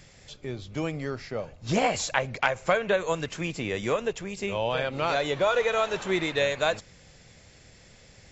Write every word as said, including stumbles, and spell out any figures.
is doing your show. Yes, I, I found out on the Tweety. Are you on the Tweety? No, I am not. Yeah, you got to get on the Tweety, Dave. That's